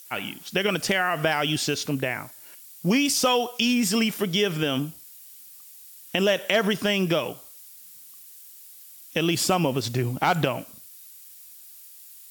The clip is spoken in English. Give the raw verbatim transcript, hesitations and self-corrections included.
values. They're going to tear our value system down. We so easily forgive them and let everything go. At least some of us do. I don't.